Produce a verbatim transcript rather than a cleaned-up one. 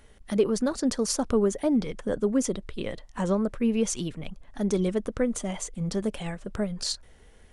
and it was not until supper was ended that the wizard appeared, as on the previous evening, and delivered the princess into the care of the prince.